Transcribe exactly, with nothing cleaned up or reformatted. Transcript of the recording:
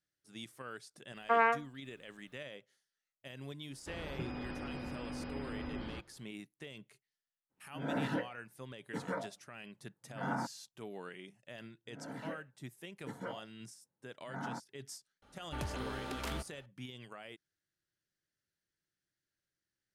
the first, and I do read it every day. And when you say you're trying to tell a story, it makes me think how many modern filmmakers are just trying to tell a story. And it's hard to think of ones that are just, it's telling a story. Like you said, being right.